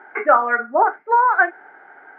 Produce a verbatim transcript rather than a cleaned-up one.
Dollar Lockslaw